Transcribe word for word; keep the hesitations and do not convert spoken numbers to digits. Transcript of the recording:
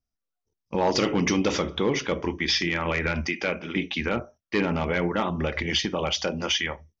L'altre conjunt de factors que propicien la identitat líquida tenen a veure amb la crisi de l'estat-nació.